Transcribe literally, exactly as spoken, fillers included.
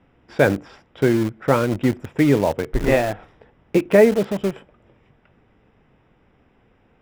sense to try and give the feel of it, because yeah. it gave a sort of